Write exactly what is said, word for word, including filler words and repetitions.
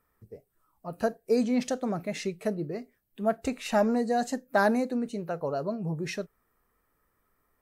অর্থাৎ এই জিনিসটা তোমাকে শিক্ষা দিবে তোমার ঠিক সামনে যা আছে তা নিয়ে তুমি চিন্তা করো এবং ভবিষ্যৎ